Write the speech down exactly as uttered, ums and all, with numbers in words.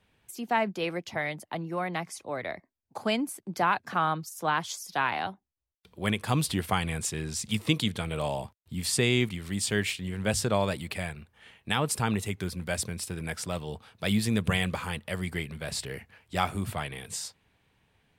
sixty-five day returns on your next order. Quince.com slash style. When it comes to your finances, you think you've done it all. You've saved, you've researched, and you've invested all that you can. Now it's time to take those investments to the next level by using the brand behind every great investor, Yahoo Finance.